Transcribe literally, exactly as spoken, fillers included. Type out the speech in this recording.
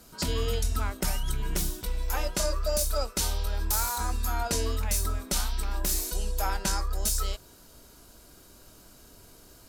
Change my graduate. I go go go go where mama way. I where mama way. Umtana kose.